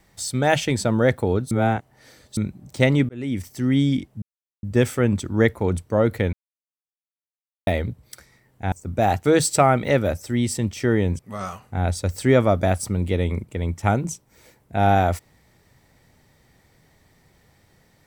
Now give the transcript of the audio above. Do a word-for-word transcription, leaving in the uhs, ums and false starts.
smashing some records. Uh, can you believe three different records broken? Game at the bat, first time ever, three Centurions. Wow! Uh, so three of our batsmen getting getting tons. Uh,